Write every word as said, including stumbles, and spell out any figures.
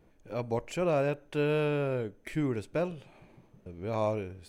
Ja, boccia är ett uh, kulespill. Vi har